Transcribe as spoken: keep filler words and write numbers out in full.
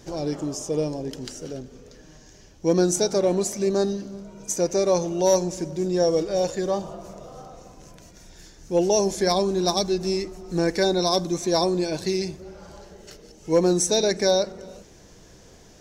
وعليكم السلام وعليكم السلام. ومن ستر مسلما ستره الله في الدنيا والآخرة، والله في عون العبد ما كان العبد في عون أخيه. ومن سلك